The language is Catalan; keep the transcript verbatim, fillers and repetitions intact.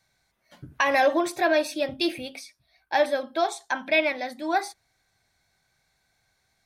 En alguns treballs científics, els autors emprenen les dues